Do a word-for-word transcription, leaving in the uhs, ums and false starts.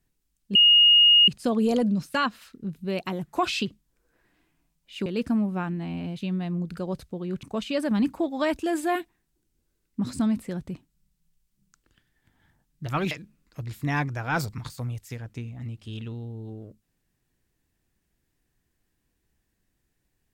ליצור ילד נוסף, ועל הקושי, שהוא לי כמובן, שאם מודגרות פוריות קושי הזה, ואני קוראת לזה מחסום יצירתי. דבר ראשון, עוד לפני ההגדרה הזאת, מחסום יצירתי, אני כאילו...